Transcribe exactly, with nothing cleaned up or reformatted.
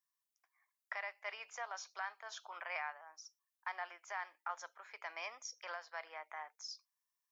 Caracteritza les plantes conreades, analitzant els aprofitaments i les varietats.